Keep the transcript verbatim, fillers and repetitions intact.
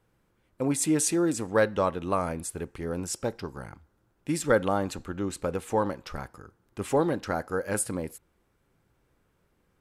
And we see a series of red dotted lines that appear in the spectrogram. These red lines are produced by the formant tracker. The formant tracker estimates